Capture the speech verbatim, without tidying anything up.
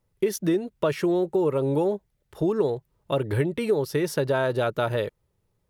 इस दिन पशुओं को रंगों, फूलों और घंटियों से सजाया जाता है।